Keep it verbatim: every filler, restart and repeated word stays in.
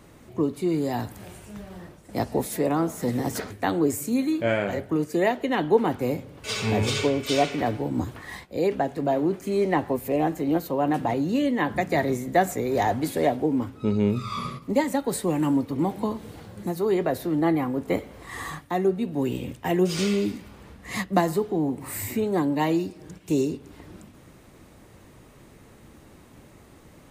clôture ya ya conférence nationale tango esili clôture ki na Goma te clôture ki na Goma e bato ba uti na conférence nyonso wana ba ye na kati ya résidence ya biso ya Goma ndia za ko sura na moto moko nazo yeba su nani yango te alobi boye alobi bazoko finga ngai te